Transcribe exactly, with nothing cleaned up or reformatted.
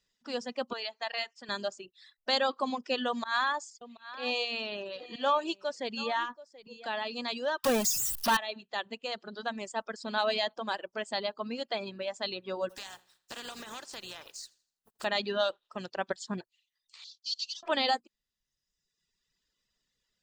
Yo sé que podría estar reaccionando así, pero como que lo más eh, lógico sería buscar a alguien ayuda, pues para evitar de que de pronto también esa persona vaya a tomar represalia conmigo y también vaya a salir yo golpeada. Pero lo mejor sería eso, buscar ayuda con otra persona. Yo te quiero poner a ti